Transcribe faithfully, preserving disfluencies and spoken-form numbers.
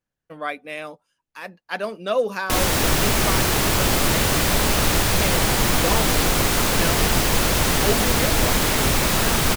right now. I I don't know how anybody can go, you know, over your life.